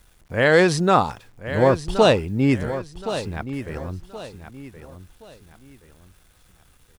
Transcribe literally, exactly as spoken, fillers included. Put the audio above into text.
There is not, there nor is play not. neither, play snapped Phelan.